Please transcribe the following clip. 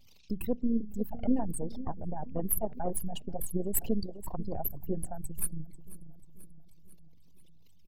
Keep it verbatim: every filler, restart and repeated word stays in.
Die Krippen, die verändern sich auch in der Adventszeit, weil zum Beispiel das Jesuskind kommt ja erst am vierundzwanzigsten